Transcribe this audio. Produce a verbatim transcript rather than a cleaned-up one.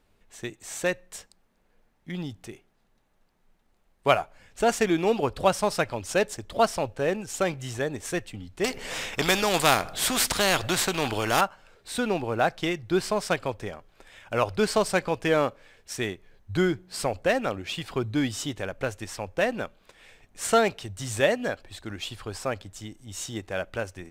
c'est sept unités. Voilà, ça c'est le nombre trois cent cinquante-sept, c'est trois centaines, cinq dizaines et sept unités. Et maintenant on va soustraire de ce nombre-là, ce nombre-là qui est deux cent cinquante et un. Alors deux cent cinquante et un, c'est deux centaines, hein, le chiffre deux ici est à la place des centaines. cinq dizaines, puisque le chiffre cinq ici est à la place des